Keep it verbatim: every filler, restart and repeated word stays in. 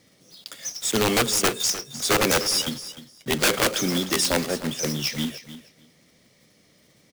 Selon Movsef Zorenatsky, les Bagratuni descendraient d'une famille juive.